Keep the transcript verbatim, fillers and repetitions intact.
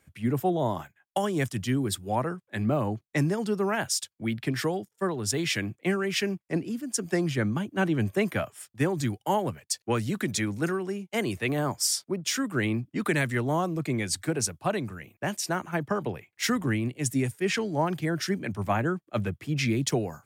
beautiful lawn. All you have to do is water and mow, and they'll do the rest. Weed control, fertilization, aeration, and even some things you might not even think of. They'll do all of it, while you can do literally anything else. With TruGreen, you can have your lawn looking as good as a putting green. That's not hyperbole. TruGreen is the official lawn care treatment provider of the P G A Tour.